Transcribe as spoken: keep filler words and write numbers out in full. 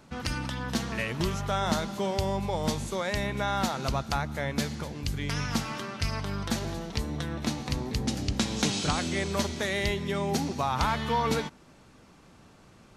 Le gusta cómo suena la bataca en el country. Su traje norteño va con